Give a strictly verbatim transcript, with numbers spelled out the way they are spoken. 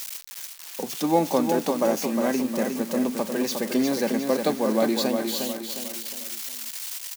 Obtuvo un contrato para filmar interpretando papeles pequeños de reparto por varios años.